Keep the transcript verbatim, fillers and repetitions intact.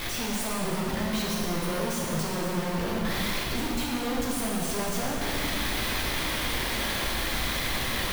Tim sounded an anxious voice at the door of the window. Is it too late to send this letter?